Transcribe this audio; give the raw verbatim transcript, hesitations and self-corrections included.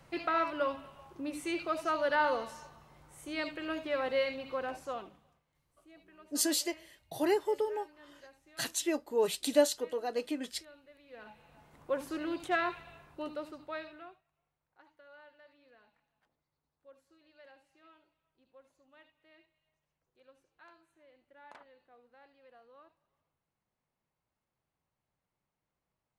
Y Pablo, mis hijos adorados, siempre los llevaré en mi corazón. そしてこれほどの活力を引き出すことができる力。Por su lucha junto a su pueblo hasta dar la vida, por su liberación y por su muerte, que los hace entrar en el caudal liberador